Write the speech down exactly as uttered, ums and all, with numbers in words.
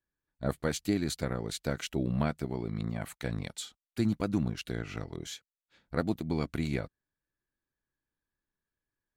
А в постели старалась так, что уматывала меня в конец. Ты не подумай, что я жалуюсь. Работа была приятна.